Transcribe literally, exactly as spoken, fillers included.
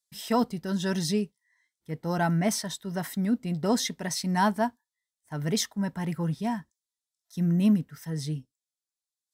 χιώτη τον Ζορζή, και τώρα μέσα στου δαφνιού την τόση πρασινάδα θα βρίσκουμε παρηγοριά κι η μνήμη του θα ζει.